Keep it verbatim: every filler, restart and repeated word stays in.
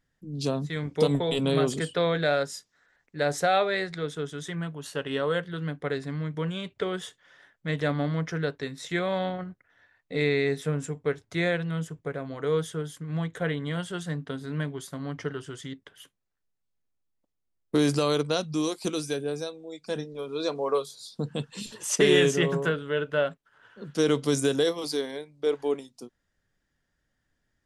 Ya, Sí, un poco, también hay más que osos. todo las, las aves, los osos sí me gustaría verlos, me parecen muy bonitos, me llama mucho la atención, eh, son súper tiernos, súper amorosos, muy cariñosos, entonces me gustan mucho los ositos. Pues la verdad, dudo que los de allá sean muy cariñosos y amorosos, Sí, es cierto, pero, es verdad. pero pues de lejos se deben ver bonitos.